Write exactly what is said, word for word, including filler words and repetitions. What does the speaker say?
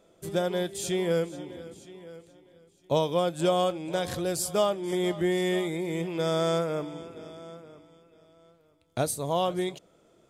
دنت چیه آقا جان نخلستان میبینم اصحابی